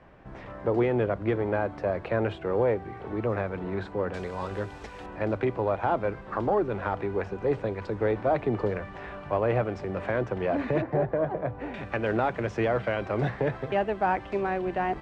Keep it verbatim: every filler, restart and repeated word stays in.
But we ended up giving that uh, canister away because we don't have any use for it any longer. And the people that have it are more than happy with it. They think it's a great vacuum cleaner. Well, they haven't seen the Phantom yet. And they're not going to see our Phantom. The other vacuum I would